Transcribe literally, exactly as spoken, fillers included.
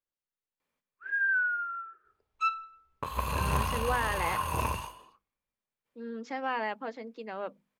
เออฉันว่าแหละอืมฉันว่าแหละพอฉันกินแล้วแบบ